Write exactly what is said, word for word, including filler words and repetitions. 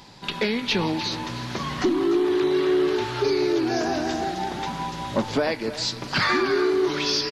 Angels or faggots.